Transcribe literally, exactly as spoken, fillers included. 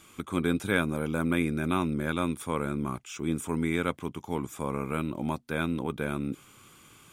kunde en tränare lämna in en anmälan före en match och informera protokollföraren om att den och den